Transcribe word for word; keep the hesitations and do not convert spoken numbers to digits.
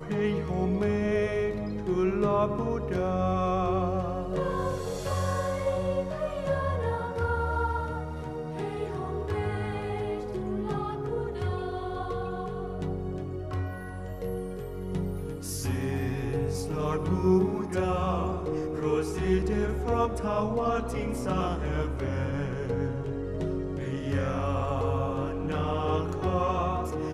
Pay homage to Lord Buddha. Pay homage to Lord Buddha. Since Lord Buddha proceeded from Tawa Tingsa heaven,